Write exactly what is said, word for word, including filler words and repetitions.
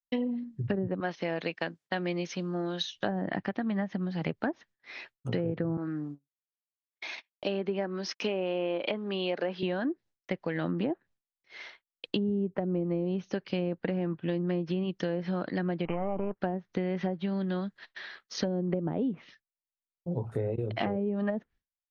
pero es demasiado rica. También hicimos, ah, acá también hacemos arepas, Ok. pero mm, eh, digamos que en mi región de Colombia, y también he visto que, por ejemplo, en Medellín y todo eso, la mayoría de arepas de desayuno son de maíz. Ok, ok. Hay unas